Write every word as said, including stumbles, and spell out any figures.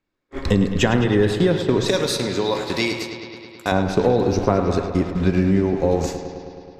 in January this year. So servicing is all up to date. Um, so all that was required was the renewal of